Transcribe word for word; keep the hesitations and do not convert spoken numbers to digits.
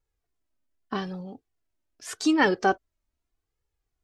あの、好きな歌